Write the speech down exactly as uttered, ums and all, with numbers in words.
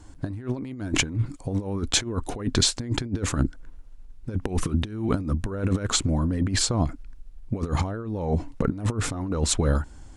And here let me mention, although the two are quite distinct and different, that both the dew and the bread of Exmoor may be sought, whether high or low, but never found elsewhere.